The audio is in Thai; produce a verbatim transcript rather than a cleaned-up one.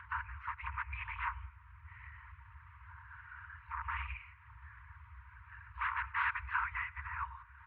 ตาหนึ่งฝันเห็นมันนี้หรือยังรู้ไหมว่ามันกลายเป็นข่าวใหญ่ไปแล้ว